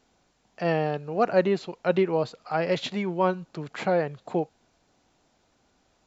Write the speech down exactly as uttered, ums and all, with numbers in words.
and what I did I did was I actually want to try and cope